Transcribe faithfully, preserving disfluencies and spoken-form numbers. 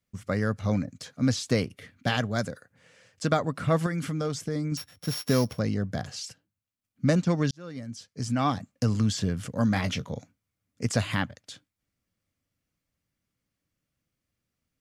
by your opponent, a mistake, bad weather. It's about recovering from those things to still play your best. Mental resilience is not elusive or magical. It's a habit.